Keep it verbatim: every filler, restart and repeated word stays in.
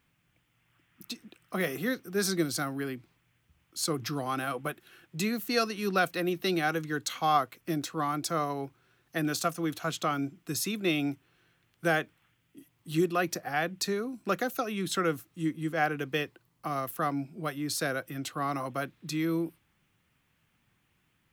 Do, okay, here. This is going to sound really so drawn out, but do you feel that you left anything out of your talk in Toronto and the stuff that we've touched on this evening that you'd like to add to? Like, I felt you sort of, you, you've added a bit uh, from what you said in Toronto, but do you,